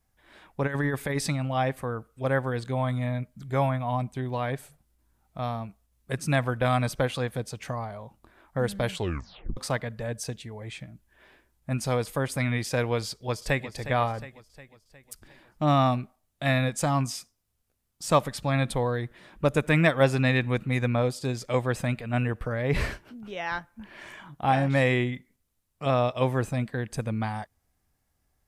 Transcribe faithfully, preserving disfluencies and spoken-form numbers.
whatever you're facing in life or whatever is going in, going on through life, um, it's never done, especially if it's a trial or especially mm-hmm. looks like a dead situation. And so his first thing that he said was, was take it to God. Um, and it sounds self-explanatory, but the thing that resonated with me the most is overthink and underpray. Yeah. I am a uh, overthinker to the max.